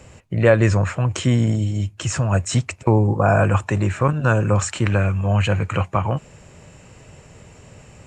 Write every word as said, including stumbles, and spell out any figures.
Il y a les enfants qui, qui sont addicts au- à leur téléphone euh, lorsqu'ils euh, mangent avec leurs parents.